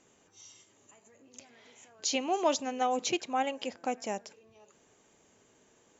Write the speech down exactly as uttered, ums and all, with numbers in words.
чему можно научить маленьких котят